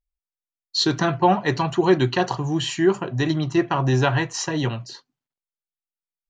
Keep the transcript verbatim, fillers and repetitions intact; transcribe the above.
Ce tympan est entouré de quatre voussures délimitées par des arêtes saillantes.